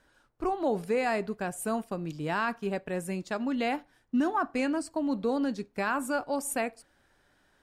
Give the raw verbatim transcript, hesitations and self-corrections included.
Promover a educação familiar que represente a mulher não apenas como dona de casa ou sexo